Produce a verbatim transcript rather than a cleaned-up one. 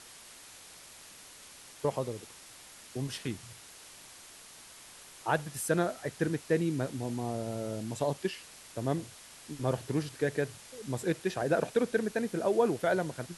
روح حضرتك. ومشيت. عدت السنه الترم الثاني ما ما ما, ما سقطتش. تمام. ما رحتلوش كده كده ما سقطتش عادي. رحت له الترم الثاني في الاول وفعلا ما خدتش